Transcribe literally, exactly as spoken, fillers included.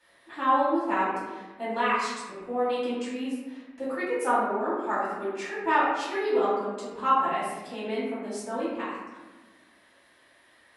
Howl without and lashed the poor naked trees, the crickets on the worm hearth would chirp out cheery welcome to Papa as he came in from the snowy path.